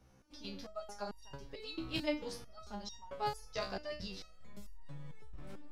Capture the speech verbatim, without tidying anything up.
Kim թվված կանտրատիպերին ի վեր ուստնախանշմարված ճակատագիր։